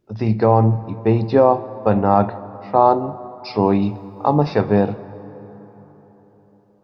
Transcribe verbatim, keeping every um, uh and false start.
Ddigon i beidio bynnag rhan trwy am y llyfr.